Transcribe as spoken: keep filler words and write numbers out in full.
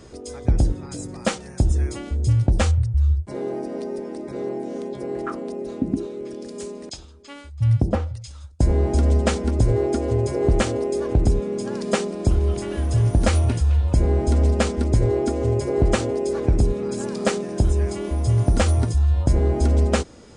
I got the hot spot downtown.